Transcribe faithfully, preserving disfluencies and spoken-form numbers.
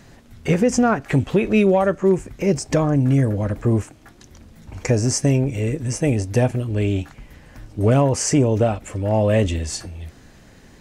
If it's not completely waterproof, it's darn near waterproof, because this thing is, this thing is definitely well sealed up from all edges.